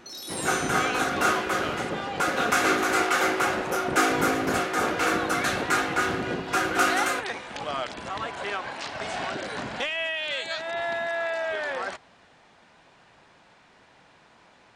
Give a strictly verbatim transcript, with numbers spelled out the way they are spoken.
I like him. Hey! Hey!